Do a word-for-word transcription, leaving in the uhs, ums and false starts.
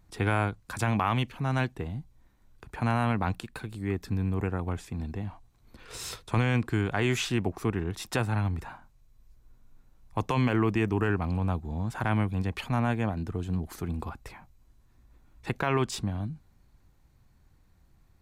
제가 가장 마음이 편안할 때 그 편안함을 만끽하기 위해 듣는 노래라고 할 수 있는데요. 저는 그 아이유 씨 목소리를 진짜 사랑합니다. 어떤 멜로디의 노래를 막론하고 사람을 굉장히 편안하게 만들어주는 목소리인 것 같아요. 색깔로 치면